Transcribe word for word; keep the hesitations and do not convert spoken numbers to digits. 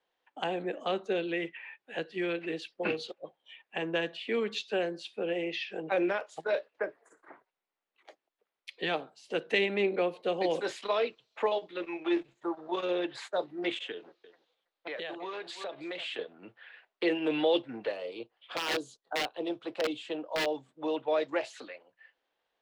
I am utterly at your disposal. And that huge transformation. And that's the, the yeah, it's the taming of the horse. It's the slight problem with the word submission. Yeah, yeah. The word submission in the modern day has uh, an implication of worldwide wrestling.